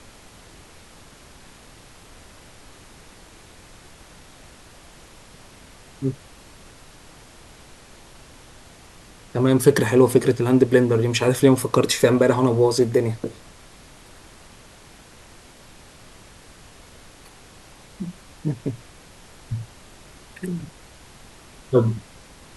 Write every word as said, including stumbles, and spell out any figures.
تمام، فكرة حلوة فكرة الهاند بلندر دي، مش عارف ليه ما فكرتش فيها امبارح وانا بوظ الدنيا. طب